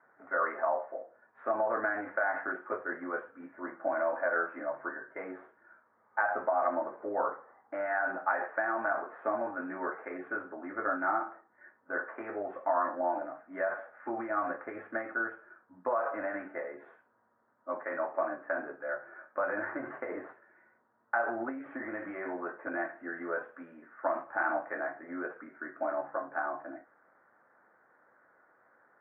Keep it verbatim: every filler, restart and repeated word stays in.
very helpful. Some other manufacturers put their U S B three point oh headers, you know, for your case at the bottom of the board. And I found that with some of the newer cases, believe it or not, their cables aren't long enough. Yes, phooey on the case makers, but in any case, okay, no pun intended there, but in any case, at least you're going to be able to connect your U S B front panel connector, U S B three point oh front panel connector.